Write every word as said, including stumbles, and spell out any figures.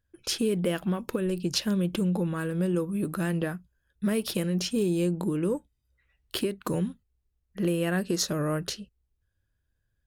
Tye dek ma polle kicamo i tung kumalo me lobo Uganda ma i kine tye iye gulu, kitgum, lira ki coroti.